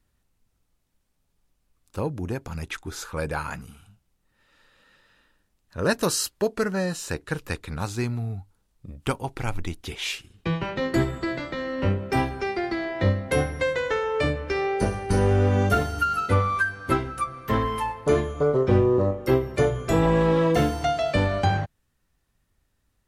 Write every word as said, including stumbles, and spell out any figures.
To bude, panečku, shledání. Letos poprvé se Krtek na zimu doopravdy těší.